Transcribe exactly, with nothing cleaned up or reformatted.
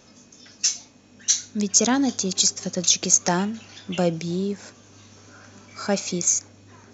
ветеран отечества таджикистан бабиев хафиз